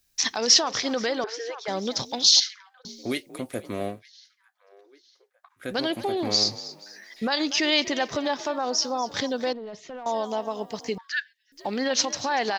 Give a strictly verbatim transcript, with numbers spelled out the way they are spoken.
Ah, aussi un prix Nobel, on disait qu'il y a un autre hanche. Oui, complètement. Bonne Complètement, complètement. réponse! Marie Curie était la première femme à recevoir un prix Nobel et la seule à en avoir remporté deux. En mille neuf cent trois, elle a